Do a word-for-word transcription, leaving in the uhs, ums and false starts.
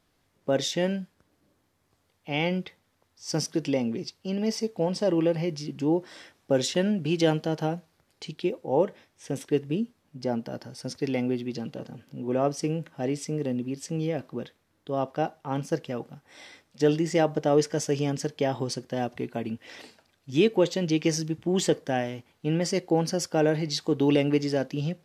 Persian and Sanskrit language, इनमें से कौन सा रूलर है जो पर्शियन भी जानता था, ठीक है, और संस्कृत भी जानता था, संस्कृत लैंग्वेज भी जानता था? गुलाब सिंह, हरी सिंह, रणवीर सिंह या अकबर? तो आपका आंसर क्या होगा? जल्दी से आप बताओ इसका सही आंसर क्या हो सकता है आपके अकॉर्डिंग। ये क्वेश्चन जेकेएसएस भी पूछ सकता है, इनमें से कौन सा स्कॉलर है जिसको दो लैंग्वेजेस आती हैं?